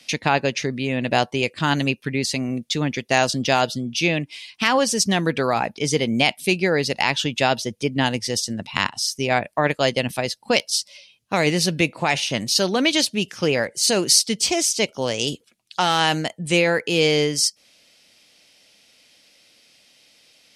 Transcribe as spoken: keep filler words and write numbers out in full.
Chicago Tribune about the economy producing two hundred thousand jobs in June. How is this number derived? Is it a net figure, or is it actually jobs that did not exist in the past? The article identifies quits. All right, this is a big question. So let me just be clear. So statistically, um, there is